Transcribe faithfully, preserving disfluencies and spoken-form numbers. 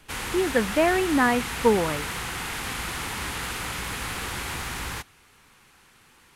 He is a very nice boy.